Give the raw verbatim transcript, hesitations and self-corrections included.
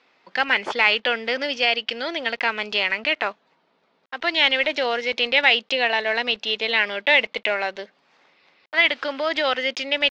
ഒക്കെ മനസ്സിലായിട്ടുണ്ട് എന്ന് വിചാരിക്കുന്നു. നിങ്ങൾ കമൻറ്റ് ചെയ്യണം കേട്ടോ. അപ്പോൾ ഞാനിവിടെ ജോർജറ്റിൻ്റെ വൈറ്റ് കളറിലുള്ള മെറ്റീരിയലാണ് കേട്ടോ എടുത്തിട്ടുള്ളത്. അത് എടുക്കുമ്പോൾ ജോർജറ്റിൻ്റെ